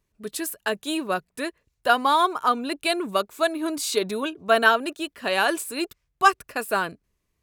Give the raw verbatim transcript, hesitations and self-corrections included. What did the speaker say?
بہٕ چھُس اکی وقتہٕ تمام عملہ کٮ۪ن وقفن ہنٛد شیڈول بناونہٕ کہ خیال سۭتۍ پتھ كھسان۔